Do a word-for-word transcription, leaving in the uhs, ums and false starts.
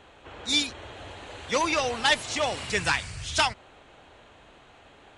一，悠悠 Live Show 现在上。